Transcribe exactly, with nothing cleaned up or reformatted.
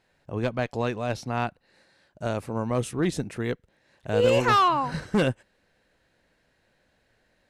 Uh, we got back late last night uh, from our most recent trip. Uh, that we're,